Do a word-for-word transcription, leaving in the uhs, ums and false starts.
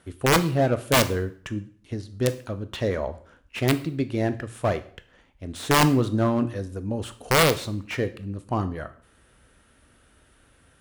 Before he had a feather to his bit of a tail, Chanty began to fight, and soon was known as the most quarrelsome chick in the farmyard.